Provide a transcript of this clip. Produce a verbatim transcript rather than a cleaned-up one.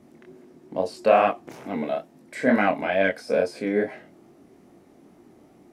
I'll stop. I'm going to trim out my excess here.